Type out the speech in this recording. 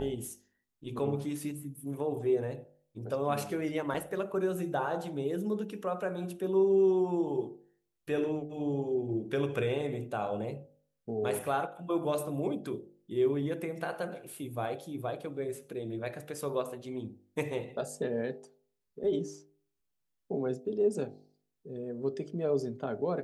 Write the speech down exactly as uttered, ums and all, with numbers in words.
e como que isso ia se desenvolver, né? Então eu acho que eu iria mais pela curiosidade mesmo do que propriamente pelo, pelo, pelo prêmio e tal, né? Mas Pô, claro, como eu gosto muito, eu ia tentar também, se vai que vai que eu ganho esse prêmio, vai que as pessoas gostam de mim. tá certo. É isso. Bom, mas beleza. É, vou ter que me ausentar agora.